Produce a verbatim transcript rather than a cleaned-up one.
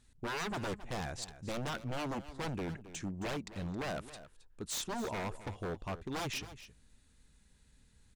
Wherever they passed, they not merely plundered to right and left, but slew off the whole population.